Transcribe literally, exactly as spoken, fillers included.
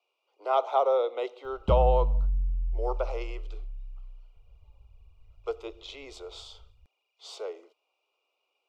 not how to make your dog more behaved, but that Jesus saved.